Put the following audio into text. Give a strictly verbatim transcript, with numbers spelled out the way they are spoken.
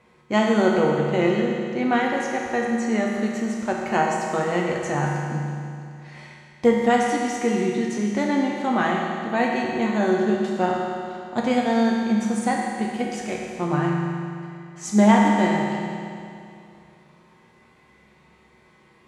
Jeg hedder Dorte Palle. Det er mig, der skal præsentere fritidspodcast for jer her til aften. Den første, vi skal lytte til, den er ny for mig. Det var ikke en, jeg havde hørt før, og det har været et interessant bekendtskab for mig. Smerteværk.